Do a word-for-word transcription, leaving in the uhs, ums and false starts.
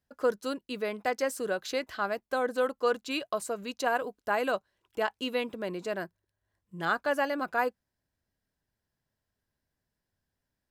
खर्चून इव्हेंटाचे सुरक्षेंत हांवें तडजोड करची असो विचार उकतायलो त्या इव्हेंट मॅनेजरान. नाका जालें म्हाका आयकूंक.